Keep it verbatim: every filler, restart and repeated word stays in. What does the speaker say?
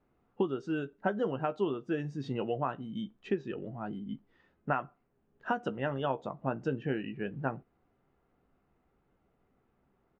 或者是他认为他做的这件事情有文化意义，确实有文化意义，那他怎么样要转换正确的语言，让